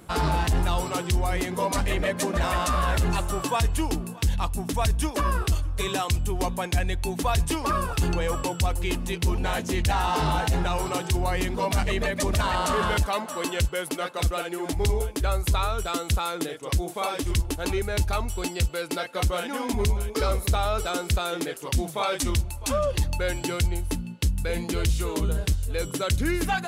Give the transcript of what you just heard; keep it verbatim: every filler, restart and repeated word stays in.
Na unajua hii ngoma imekuna akufa juu, akufa juu. Kila mtu hapa ndani kufa juu. Wewe uko kwa kiti unajidai. Na unajua hii ngoma imekuna. Nimekam kwenye base na kabla new move. Dancehall, dancehall network kufa juu. Nimekam kwenye base na kabla new move. Dancehall, dancehall network kufa juu. Bend your knees, bend your shoulder, legs are deep.